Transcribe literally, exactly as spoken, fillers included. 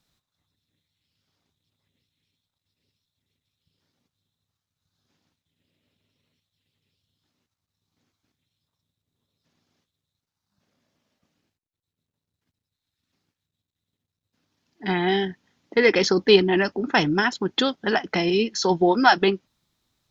À, thế thì cái số tiền này nó cũng phải match một chút với lại cái số vốn mà bên